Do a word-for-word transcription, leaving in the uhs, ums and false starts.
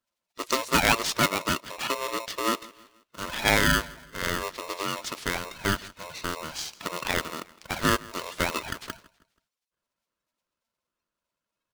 But there's the other stuff about contributed to it, and how uh, the millions of fan hope and humans comes out of it. I hope it's very helpful.